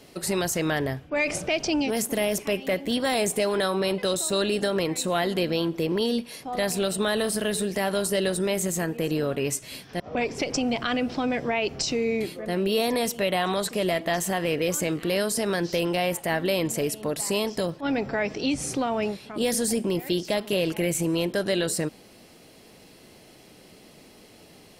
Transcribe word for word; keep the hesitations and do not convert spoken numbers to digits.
próxima semana. Nuestra expectativa es de un aumento sólido mensual de veinte mil tras los malos resultados de los meses anteriores. También esperamos que la tasa de desempleo se mantenga estable en seis por ciento. Y eso significa que el crecimiento de los empleos